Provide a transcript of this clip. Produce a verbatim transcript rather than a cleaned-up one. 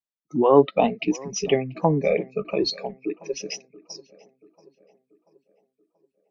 The World Bank is considering Congo for post-conflict assistance.